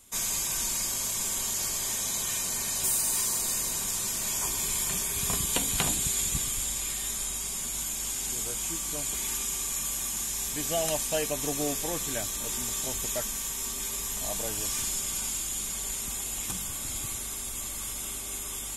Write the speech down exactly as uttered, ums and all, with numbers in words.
Защитку. Фреза у нас стоит от другого профиля, это просто как образец.